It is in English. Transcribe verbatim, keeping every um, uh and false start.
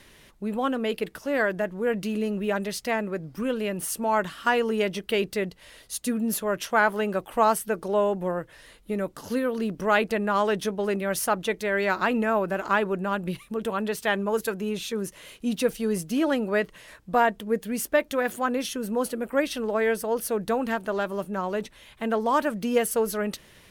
We want to make it clear that we're dealing, we understand, with brilliant, smart, highly educated students who are traveling across the globe or, you know, clearly bright and knowledgeable in your subject area. I know that I would not be able to understand most of the issues each of you is dealing with. But with respect to F one issues, most immigration lawyers also don't have the level of knowledge. And a lot of D S Os are in.